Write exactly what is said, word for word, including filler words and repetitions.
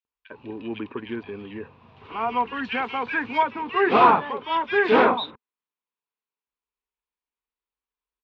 we'll, we'll be pretty good at the end of the year. Nine on three, taps out six, one, two, three, five, five, six.